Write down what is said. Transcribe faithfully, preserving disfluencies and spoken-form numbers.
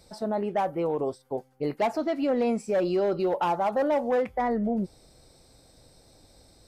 nacionalidad de Orozco. El caso de violencia y odio ha dado la vuelta al mundo.